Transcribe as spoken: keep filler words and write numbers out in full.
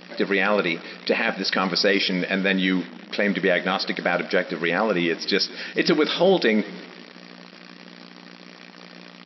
objective reality to have this conversation, and then you claim to be agnostic about objective reality. It's just, it's a withholding